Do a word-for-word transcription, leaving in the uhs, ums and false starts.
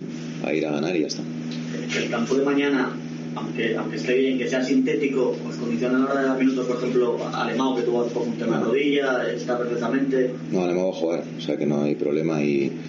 a ir a ganar y ya está. El campo de mañana, aunque aunque esté bien, que sea sintético, os condiciona a la hora de dar minutos, por ejemplo, Alemão, que tuvo un tema de rodilla, está perfectamente. No, Alemão va a jugar, o sea que no hay problema y